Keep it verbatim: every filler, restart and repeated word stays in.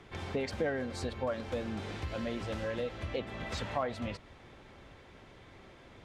The experience at this point has been amazing, really. It surprised me.